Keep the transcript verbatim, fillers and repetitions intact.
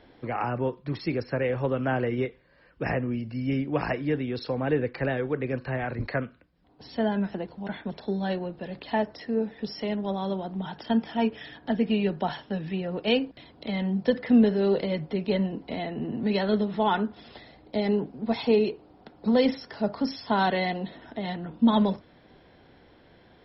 magacaabo dugsiga sare ee Hodan Naaleeye waxaan weydiiyey waxa iyada iyo Soomaalida kale ay uga dhigan tahay arrinkan. Assalamu alaykum warahmatullahi wabarakatuh. Hussein walaalo waad mahadsantahay adiga iyo bahda V O A and dadka madow ee degan magaalada Vaughan and waxay layska ku saareen maamul